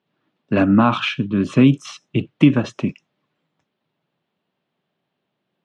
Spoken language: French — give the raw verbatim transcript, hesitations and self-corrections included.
La marche de Zeitz est dévastée.